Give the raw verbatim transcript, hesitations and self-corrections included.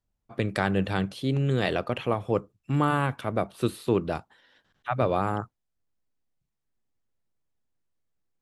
เป็นการเดินทางที่เหนื่อยแล้วก็ทรหดมากครับแบบสุดๆอ่ะถ้าแบบว่า